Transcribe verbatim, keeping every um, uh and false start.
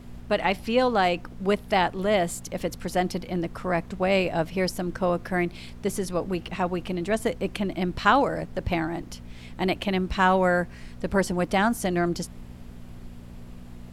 But I feel like with that list, if it's presented in the correct way of here's some co-occurring, this is what we how we can address it, it can empower the parent, and it can empower the person with Down syndrome to